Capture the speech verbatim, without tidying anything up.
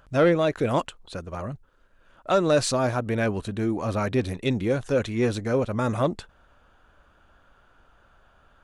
"Very likely not," said the Baron. "Unless I had been able to do as I did in India thirty years ago at a man-hunt."